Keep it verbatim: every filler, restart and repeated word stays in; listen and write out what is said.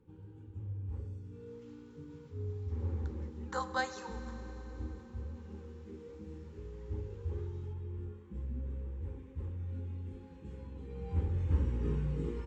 Долбоёб.